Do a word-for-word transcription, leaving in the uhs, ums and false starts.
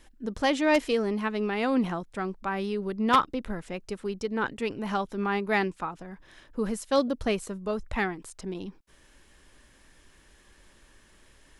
The pleasure I feel in having my own health drunk by you would not be perfect if we did not drink the health of my grandfather, who has filled the place of both parents to me."